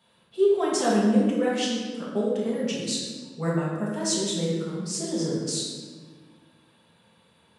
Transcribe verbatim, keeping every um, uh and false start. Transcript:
He points out a new direction for old energies, whereby professors may become citizens.